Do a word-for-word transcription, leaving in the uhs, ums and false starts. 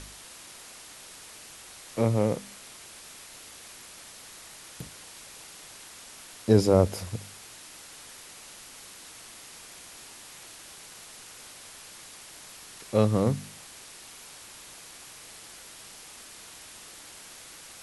Aham, exato. Aham.